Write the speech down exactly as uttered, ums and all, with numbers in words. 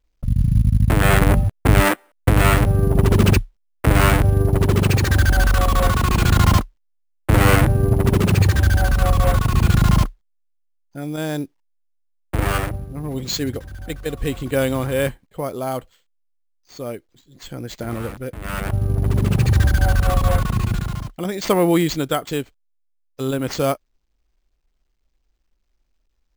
And then oh, we can see we've got a big bit of peaking going on here, quite loud. So turn this down a little bit. And I think somewhere we'll use an adaptive limiter.